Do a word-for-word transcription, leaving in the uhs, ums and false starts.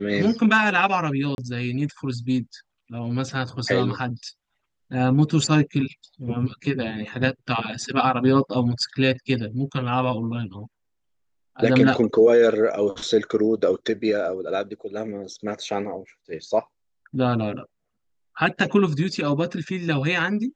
تمام. ممكن بقى العاب عربيات زي نيد فور سبيد، لو مثلا هدخل سباق مع حلو. حد. آه موتور سايكل كده، يعني حاجات بتاع سباق عربيات او موتوسيكلات كده ممكن العبها اونلاين اه. ادم لكن لا. كونكواير او سيلك رود او تيبيا او الالعاب دي كلها ما سمعتش عنها او ما شفتهاش، صح؟ لا لا لا. حتى كول اوف ديوتي او باتل فيلد لو هي عندي